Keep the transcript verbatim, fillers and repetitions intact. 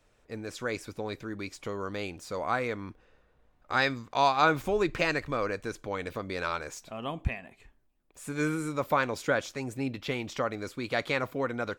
in this race with only three weeks to remain. So I am, I'm, uh, I'm fully panic mode at this point, if I'm being honest. Oh, don't panic. So this is the final stretch. Things need to change starting this week. I can't afford another